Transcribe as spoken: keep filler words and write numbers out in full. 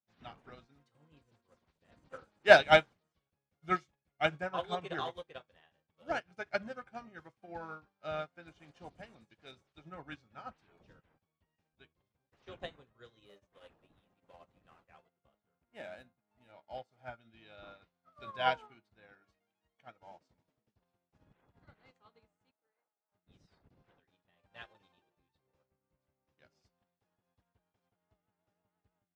not frozen. I don't even remember. Yeah, I've there's I've never I'll come look it, here. I'll look it up and add it. But... Right, it's like I've never come here before uh, finishing Chill Penguin because there's no reason not to. Sure. Like, Chill Penguin really is like the easy boss you knock out with the Buster. Yeah, and you know also having the uh, the dash boots there is kind of awesome. Oh, nice, all these secrets. Yes, another E-Tank. That one you need to boost for. Yes.